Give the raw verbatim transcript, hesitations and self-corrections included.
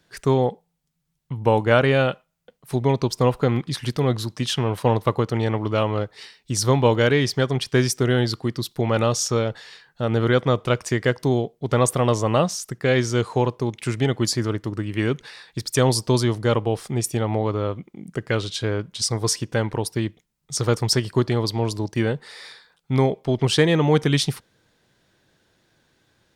Като в България футболната обстановка е изключително екзотична на фона на това, което ние наблюдаваме извън България и смятам, че тези стадиони, за които спомена, са невероятна атракция, както от една страна за нас, така и за хората от чужбина, които са идвали тук да ги видят. И специално за този в Гарабов наистина мога да, да кажа, че, че съм възхитен просто и съветвам всеки, който има възможност да отиде. Но по отношение на моите лични